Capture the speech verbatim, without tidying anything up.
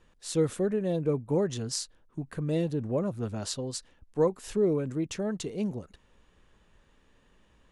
Sir Ferdinando Gorges, who commanded one of the vessels, broke through and returned to England.